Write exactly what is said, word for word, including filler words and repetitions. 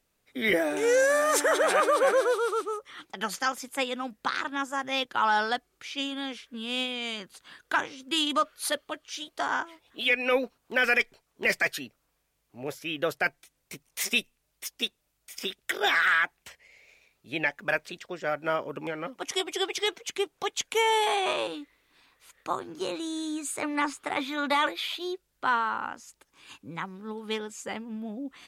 Yeah. Dostal sice jenom pár na zadek, ale lepší než nic. Každý bod se počítá. Jednou na zadek nestačí. Musí dostat tři, tři, třikrát. Jinak, bratříčku, žádná odměna. Počkej, počkej, počkej, počkej, počkej. V pondělí jsem nastražil další pást. Namluvil jsem mu,